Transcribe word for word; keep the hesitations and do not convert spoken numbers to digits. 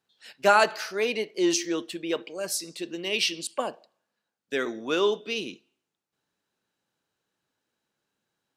God created Israel to be a blessing to the nations, but there will be